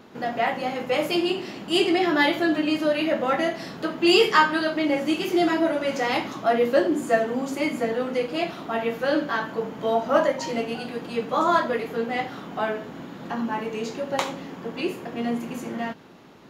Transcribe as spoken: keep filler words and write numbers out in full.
इतना प्यार दिया है। वैसे ही ईद में हमारी फिल्म रिलीज हो रही है बॉर्डर, तो प्लीज़ आप लोग अपने नज़दीकी सिनेमाघरों में जाएं और ये फिल्म ज़रूर से ज़रूर देखें। और ये फिल्म आपको बहुत अच्छी लगेगी क्योंकि ये बहुत बड़ी फिल्म है और हमारे देश के ऊपर है। तो प्लीज़ अपने नज़दीकी सिनेमा